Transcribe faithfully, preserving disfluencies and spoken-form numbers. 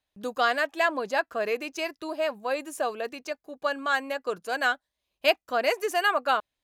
दुकानांतल्या म्हज्या खरेदीचेर तूं हें वैध सवलतीचें कूपन मान्य करचोना हें खरेंच दिसना म्हाका.